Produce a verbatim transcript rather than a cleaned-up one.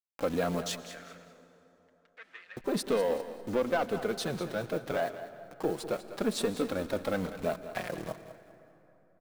parliamoci. Questo Borgato trecentotrentatré costa trecentotrentatremila euro.